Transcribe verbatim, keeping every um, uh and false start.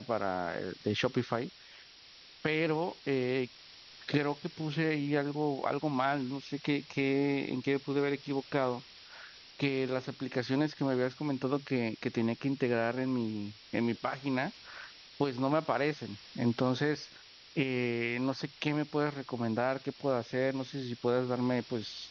para el de Shopify, pero eh, creo que puse ahí algo, algo mal, no sé qué, qué, en qué pude haber equivocado, que las aplicaciones que me habías comentado que, que tenía que integrar en mi, en mi página, pues no me aparecen. Entonces, eh, no sé qué me puedes recomendar, qué puedo hacer, no sé si puedes darme pues